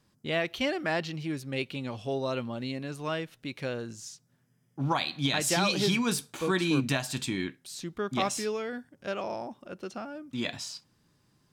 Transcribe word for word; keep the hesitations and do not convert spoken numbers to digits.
Yeah, I can't imagine he was making a whole lot of money in his life because... Right, yes. I doubt he, he was pretty destitute. Super popular yes. at all at the time? Yes.